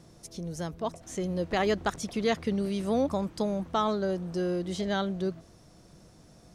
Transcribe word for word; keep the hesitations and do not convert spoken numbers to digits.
Ce qui nous importe, c'est une période particulière que nous vivons. Quand on parle de, du général de